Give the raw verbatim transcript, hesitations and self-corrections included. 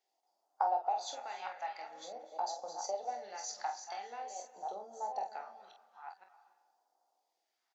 A la part superior d'aquest mur es conserven les cartel·les d'un matacà.